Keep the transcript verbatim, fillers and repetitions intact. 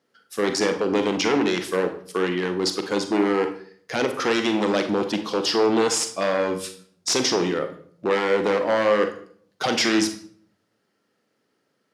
for example, live in Germany for, for a year was because we were kind of craving the like multiculturalness of Central Europe, where there are countries